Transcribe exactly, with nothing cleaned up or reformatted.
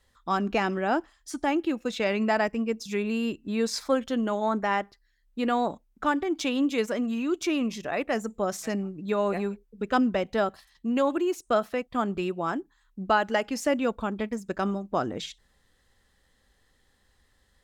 on camera. So thank you for sharing that. I think it's really useful to know that, you know, content changes and you change, right? As a person, you're, yeah. you become better. Nobody is perfect on day one, but like you said, your content has become more polished.